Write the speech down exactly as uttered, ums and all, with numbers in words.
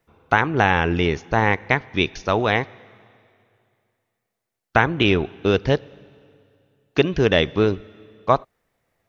Tám là lìa xa các việc xấu ác. Tám điều ưa thích. Kính thưa đại vương, có